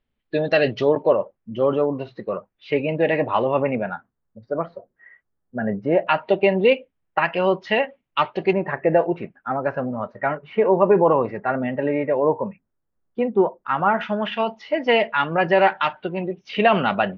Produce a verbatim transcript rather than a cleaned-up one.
তুমি তারে জোর করো, জোর জবরদস্তি করো, সে কিন্তু এটাকে ভালোভাবে নিবে না। বুঝতে পারছো? মানে যে আত্মকেন্দ্রিক, তাকে হচ্ছে আত্মকেন্দ্রিক থাকতে দেওয়া উচিত আমার কাছে মনে হচ্ছে, কারণ সে ওভাবে বড় হয়েছে, তার মেন্টালিটিটা ওরকমই। কিন্তু আমার সমস্যা হচ্ছে যে আমরা যারা আত্মকেন্দ্রিক ছিলাম না বা